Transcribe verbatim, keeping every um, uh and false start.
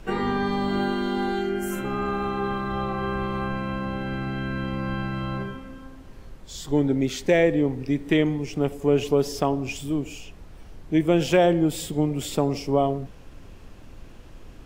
Segundo mistério, meditemos na flagelação de Jesus. Do Evangelho segundo São João.